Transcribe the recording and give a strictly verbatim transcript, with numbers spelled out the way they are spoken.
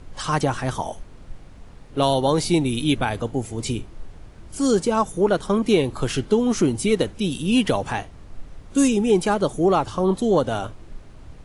他家还好。老王心里一百个不服气，自家胡辣汤店可是东顺街的第一招牌，对面家的胡辣汤做的